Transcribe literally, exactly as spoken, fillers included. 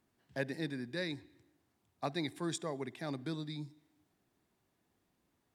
at the end of the day, I think it first starts with accountability